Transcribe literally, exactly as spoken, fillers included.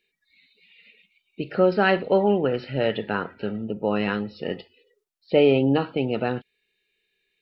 "Because I've always heard about them," the boy answered, saying nothing about